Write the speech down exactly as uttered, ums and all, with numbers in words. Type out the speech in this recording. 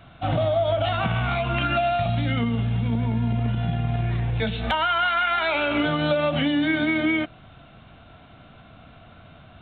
Lord, I will love you. Yes, I will love you.